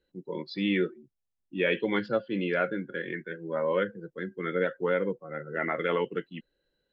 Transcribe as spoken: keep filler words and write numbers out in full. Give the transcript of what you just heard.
conocidos y, y hay como esa afinidad entre, entre jugadores que se pueden poner de acuerdo para ganarle al otro equipo.